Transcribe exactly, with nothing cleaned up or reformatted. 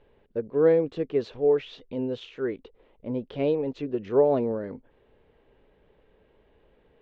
The groom took his horse in the street, and he came into the drawing-room.